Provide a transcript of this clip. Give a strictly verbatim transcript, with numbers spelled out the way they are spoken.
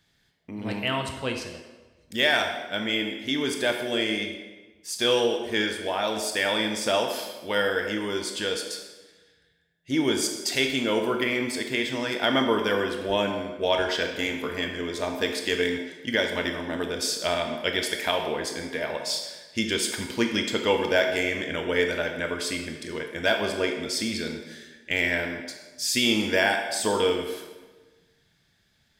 mm-hmm. like Allen's place in it. Yeah, I mean, he was definitely still his wild stallion self, where he was just, he was taking over games occasionally. I remember there was one watershed game for him. It was on Thanksgiving. You guys might even remember this, um, against the Cowboys in Dallas. He just completely took over that game in a way that I've never seen him do it. And that was late in the season. And seeing that sort of